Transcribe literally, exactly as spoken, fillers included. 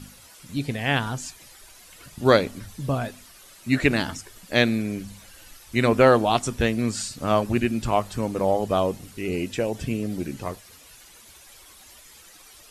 you can ask. Right. But you can ask. And, you know, there are lots of things. Uh, we didn't talk to him at all about the A H L team. We didn't talk